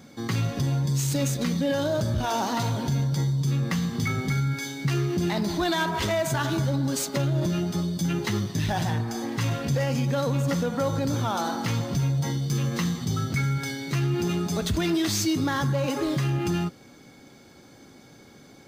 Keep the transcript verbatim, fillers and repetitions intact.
since we've been apart. And when I pass, I hear them whisper, there he goes with a broken heart. But when you see my baby,